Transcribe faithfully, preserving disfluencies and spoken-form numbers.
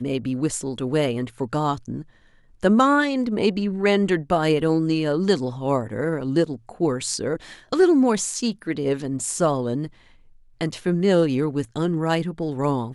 may be whistled away and forgotten. The mind may be rendered by it only a little harder, a little coarser, a little more secretive and sullen, and familiar with unrightable wrong.